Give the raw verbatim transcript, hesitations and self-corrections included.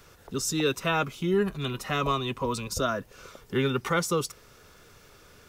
You'll see a tab here and then a tab on the opposing side. You're going to depress those